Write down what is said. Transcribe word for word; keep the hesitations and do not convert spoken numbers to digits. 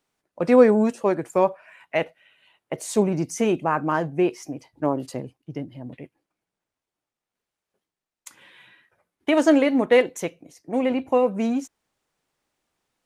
Og det var jo udtrykket for, at, at soliditet var et meget væsentligt nøgletal i den her model. Det var sådan lidt modelteknisk. Nu vil jeg lige prøve at vise